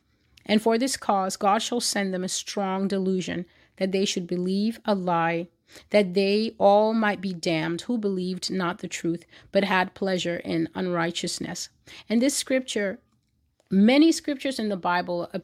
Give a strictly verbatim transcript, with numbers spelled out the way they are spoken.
And for this cause God shall send them a strong delusion, that they should believe a lie, that they all might be damned who believed not the truth, but had pleasure in unrighteousness. And this scripture, many scriptures in the Bible